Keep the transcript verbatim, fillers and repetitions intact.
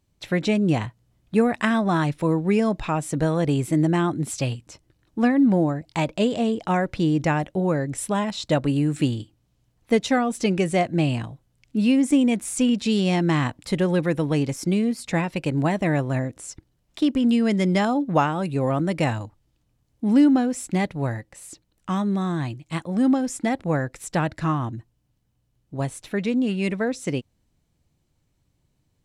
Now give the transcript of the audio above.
Virginia, your ally for real possibilities in the Mountain State. Learn more at A A R P dot org slash W V. The Charleston Gazette-Mail, using its C G M app to deliver the latest news, traffic, and weather alerts, keeping you in the know while you're on the go. Lumos Networks, online at lumos networks dot com. West Virginia University.